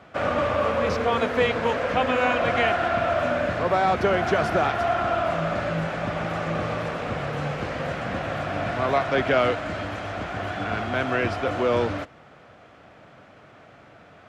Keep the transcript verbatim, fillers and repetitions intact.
This kind of thing will come around again. Well, they are doing just that. Well, up they go. And memories that will